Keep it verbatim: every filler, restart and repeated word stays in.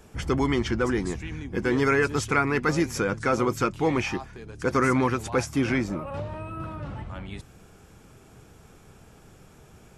чтобы уменьшить давление. Это невероятно странная позиция — отказываться от помощи, которая может спасти жизнь.